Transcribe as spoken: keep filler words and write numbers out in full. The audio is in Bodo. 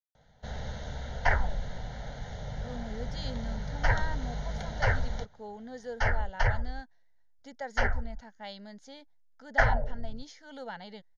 जुदि नोंथाङा न'खर सामलायगिरिफोरखौ नोजोर होआलाबानो डिटारजेन्टफोरनि थाखाय मोनसे गोदान फान्नायनि सोलो बानायदों,